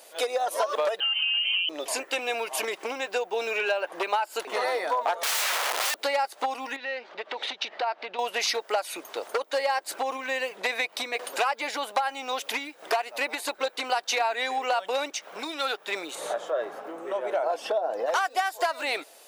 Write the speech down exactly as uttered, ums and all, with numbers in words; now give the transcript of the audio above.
Suntem nemulțumiți, nu ne dă bonurile de masă. O tăiați sporurile de toxicitate douăzeci și opt la sută. O tăiați sporurile de vechime. Trage jos banii noștri care trebuie să plătim la C R U, la bănci. Nu ne-o trimis. Așa e. Așa e. A, de asta vrem.